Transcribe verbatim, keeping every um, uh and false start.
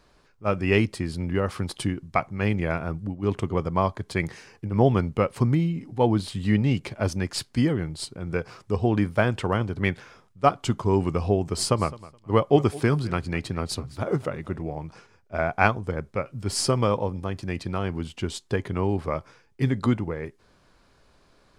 like the eighties, and you reference to Batmania, and we'll talk about the marketing in a moment. But for me, what was unique as an experience and the, the whole event around it, I mean, that took over the whole the summer. There were other films in nineteen eighty-nine, some very, very good one uh, out there, but the summer of nineteen eighty-nine was just taken over in a good way.